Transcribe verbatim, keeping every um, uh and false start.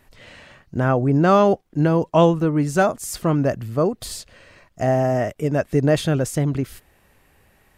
Now, we now know all the results from that vote uh, in that the National Assembly